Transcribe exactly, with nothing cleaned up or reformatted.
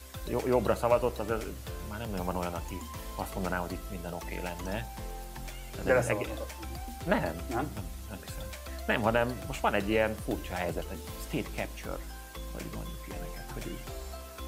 jobbra szavazott, az, az már nem nagyon van olyan, aki azt mondaná, hogy itt minden oké okay lenne. De ez egész... nem, nem, nem, nem hiszem. Nem, hanem most van egy ilyen furcsa helyzet, egy state capture, vagy mondjuk ilyeneket, hogy úgy